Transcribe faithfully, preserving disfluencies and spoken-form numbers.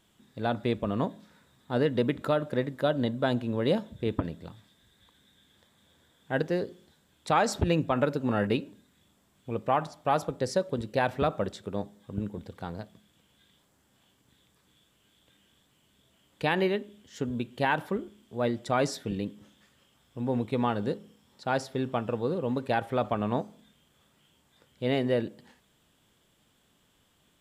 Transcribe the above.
எல்லோரும் பே பண்ணணும். அது debit card, credit card, net banking வழியாக பே பண்ணிக்கலாம். அடுத்து சாய்ஸ் ஃபில்லிங் பண்ணுறதுக்கு முன்னாடி உங்களை ப்ராஸ் ப்ராஸ்பெக்டஸை கொஞ்சம் கேர்ஃபுல்லாக படிச்சுக்கணும் அப்படின்னு கொடுத்துருக்காங்க. Candidate should be careful while choice filling. ரொம்ப முக்கியமானது. சாய்ஸ் ஃபில் பண்ணுற போது ரொம்ப கேர்ஃபுல்லாக பண்ணணும். ஏன்னா இந்த